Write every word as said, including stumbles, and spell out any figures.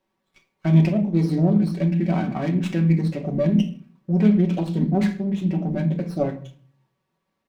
Eine Druckversion ist entweder ein eigenständiges Dokument oder wird aus dem ursprünglichen Dokument erzeugt.